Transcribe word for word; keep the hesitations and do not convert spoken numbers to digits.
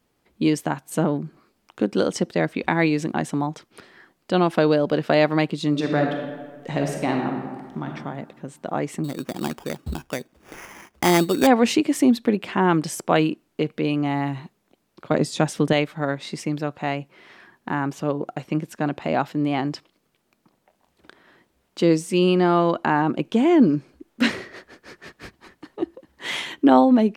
use that. So good little tip there if you are using isomalt. Don't know if I will, but if I ever make a gingerbread house again, I might try it, because the icing that you get in IKEA, not great. Um, but yeah, Roshika seems pretty calm despite it being a quite a stressful day for her. She seems okay. Um, so I think it's going to pay off in the end. Josino, um, again, Noel make